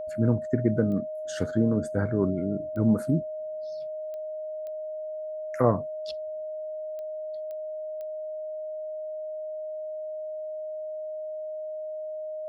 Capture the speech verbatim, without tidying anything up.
في منهم كتير جدا شاطرين ويستاهلوا اللي هم فيه. اه.